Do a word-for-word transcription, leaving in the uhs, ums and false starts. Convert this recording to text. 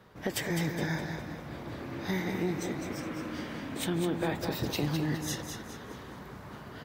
That's great, but someone back to fifteen hundreds.